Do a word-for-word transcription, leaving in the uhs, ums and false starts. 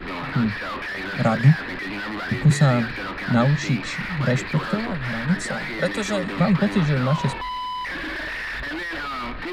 rady, ako sa naučiť rešpektovať hranice. Pretože mám pocit, že naše